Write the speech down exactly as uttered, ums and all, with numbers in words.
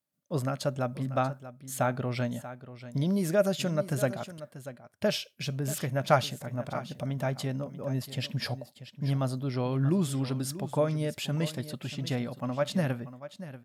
oznacza dla Bilba zagrożenie. Niemniej zgadza się on na te zagadki. Też, żeby zyskać na czasie tak naprawdę. Pamiętajcie, no, on jest w ciężkim szoku. Nie ma za dużo luzu, żeby spokojnie przemyśleć, co tu się dzieje, opanować nerwy.